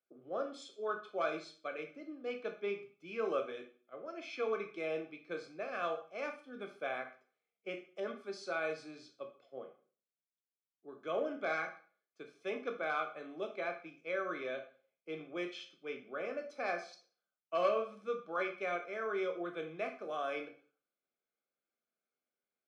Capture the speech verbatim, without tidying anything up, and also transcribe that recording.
once or twice, but I didn't make a big deal of it. I want to show it again because now, after the fact, it emphasizes a point. We're going back to think about and look at the area in which we ran a test of the breakout area or the neckline